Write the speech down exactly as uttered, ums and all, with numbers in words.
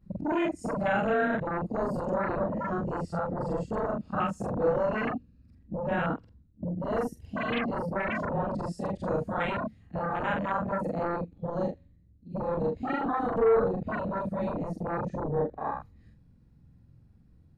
Let's gather about this story and the supposition of possibility that this paint is going to want to stick to the frame, and when that happens and you pull it, either the paint on the door or the paint on the frame is going to rip off.